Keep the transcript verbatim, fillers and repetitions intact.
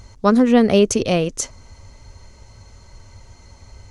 one hundred eighty-eight,